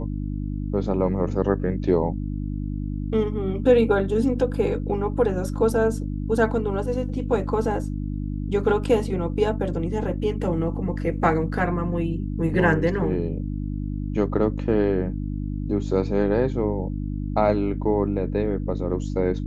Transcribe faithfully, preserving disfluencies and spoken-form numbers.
Pues a lo mejor se arrepintió. Ujú. Pero igual yo siento que uno por esas cosas, o sea, cuando uno hace ese tipo de cosas, yo creo que si uno pida perdón y se arrepienta, uno como que paga un karma muy, muy Uy, grande, ¿no? sí. Yo creo que de usted hacer eso, algo le debe pasar a ustedes